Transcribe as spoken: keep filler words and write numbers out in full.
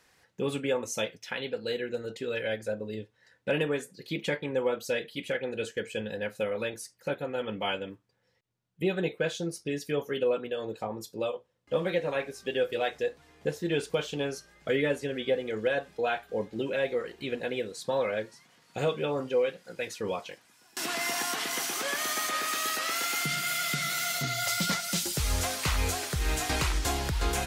Those would be on the site a tiny bit later than the two-layer eggs, I believe. But anyways, keep checking their website, keep checking the description, and if there are links, click on them and buy them. If you have any questions, please feel free to let me know in the comments below. Don't forget to like this video if you liked it. This video's question is, are you guys going to be getting a red, black, or blue egg, or even any of the smaller eggs? I hope you all enjoyed, and thanks for watching.